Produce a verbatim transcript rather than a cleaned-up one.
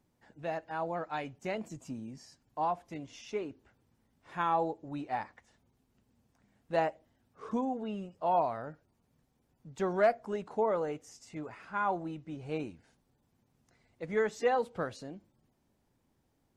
that our identities often shape how we act. That who we are directly correlates to how we behave. If you're a salesperson,